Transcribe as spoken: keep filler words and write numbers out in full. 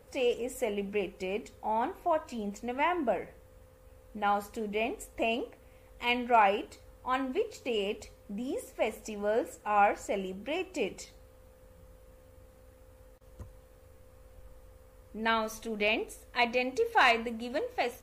day is celebrated on fourteenth November. Now students, think and write on which date these festivals are celebrated. Now students, identify the given festivals